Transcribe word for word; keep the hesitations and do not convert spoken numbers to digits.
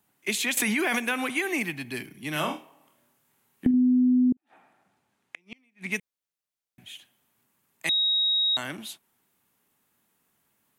It's just that you haven't done what you needed to do, you know? And you needed to get changed. And sometimes